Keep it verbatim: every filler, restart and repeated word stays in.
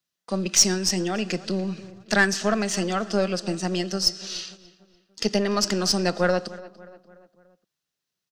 convicción, Señor, y que tú transformes, Señor, todos los pensamientos que tenemos que no son de acuerdo a tu